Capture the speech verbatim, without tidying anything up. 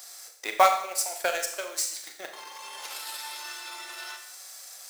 T'es pas con sans faire exprès aussi.